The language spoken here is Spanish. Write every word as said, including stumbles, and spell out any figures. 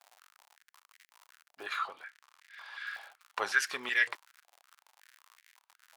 Híjole. Pues es que mira,